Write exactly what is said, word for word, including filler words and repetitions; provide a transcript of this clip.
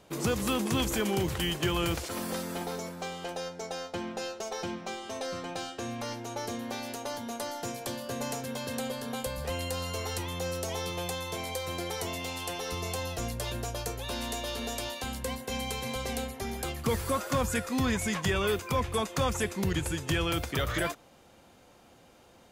Зып-зып-зып все мухи делают. Ко-ко-ко все курицы делают, ко-ко-ко все курицы делают, крёх-крёх.